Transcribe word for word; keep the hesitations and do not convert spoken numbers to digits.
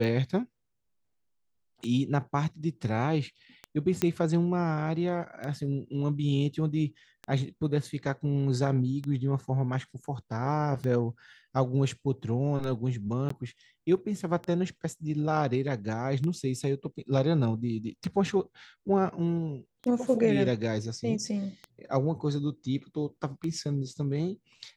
aberta. E na parte de trás, eu pensei em fazer uma área, assim, um ambiente onde a gente pudesse ficar com os amigos de uma forma mais confortável, algumas poltronas, alguns bancos. Eu pensava até numa espécie de lareira a gás, não sei, isso aí eu tô... pe- Lareira não, de, de- tipo uma, uma, um, Uma tipo uma fogueira a fogueira. gás, Sim, assim, sim. alguma coisa do tipo. Tô, tava pensando nisso também.